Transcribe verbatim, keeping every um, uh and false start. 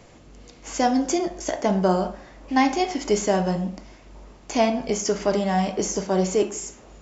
seventeen September nineteen fifty seven ten is to forty nine is to forty six